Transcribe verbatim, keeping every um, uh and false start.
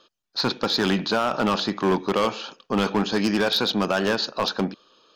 S'especialitzà en el ciclocròs, on aconseguí diverses medalles als Campionats.